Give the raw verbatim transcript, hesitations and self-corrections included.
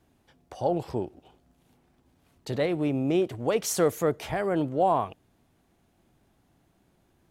Penghu. Today we meet wake surfer Karen Wang.